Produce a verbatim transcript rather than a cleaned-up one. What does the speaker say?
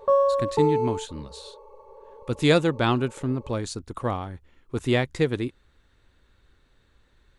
continued motionless, but the other bounded from the place at the cry with the activity